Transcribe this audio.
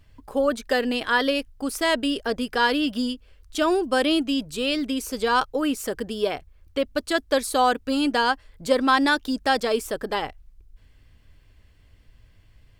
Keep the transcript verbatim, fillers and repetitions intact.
खोज करने आह्‌ले कुसै बी अधिकारी गी च'ऊं ब'रें दी जेल दी स'जा होई सकदी ऐ ते पच्चतर सौ रपेंऽ दा जर्माना कीता जाई सकदा ऐ।